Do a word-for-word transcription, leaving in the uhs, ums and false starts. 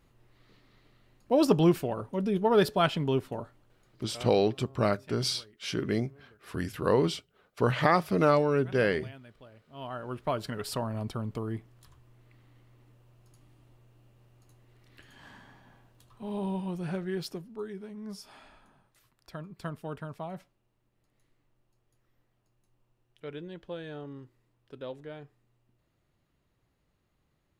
What was the blue for? What, did they, what were they splashing blue for? Was told to practice shooting free throws for half an hour a day. Oh, all right. We're probably just going to go Sorin on turn three. Oh, the heaviest of breathings. Turn turn four, turn five. Oh, didn't they play um the Delve guy?